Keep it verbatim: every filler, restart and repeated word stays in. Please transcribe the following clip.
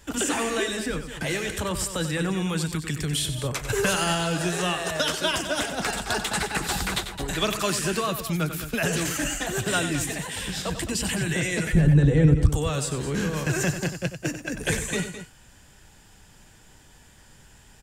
بصح والله الا شوف عياو يقراو في السطاج ديالهم وما جات وكلتهم الشبه. اه صح. دابا بقاو زادوا واقف تماك في العدو لا ليست. بقيت نشرح له العين وحنا عندنا العين والتقواس و